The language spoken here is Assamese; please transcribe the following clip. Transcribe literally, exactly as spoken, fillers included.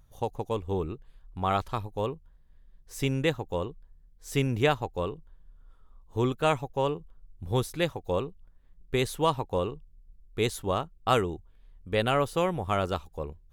শাসকসকল হ'ল মাৰাঠাসকল, শ্বিণ্ডেসকল, সিন্ধিয়াসকল, হোলকাৰসকল, ভোঁসলেসকল, পেশ্বৱাসকল (পেশ্বৱা) আৰু বেনাৰসৰ মহাৰাজাসকল।